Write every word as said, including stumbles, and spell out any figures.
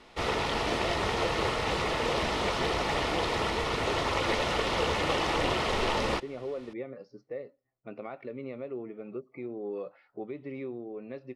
هو اللي بيعمل اسيستات، ما انت معاك لامين يامال وليفاندوسكي وبيدري والناس دي